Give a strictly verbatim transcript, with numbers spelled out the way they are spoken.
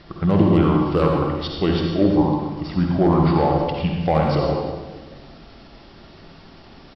Another layer of fabric is placed over the three-quarter trough to keep fines out.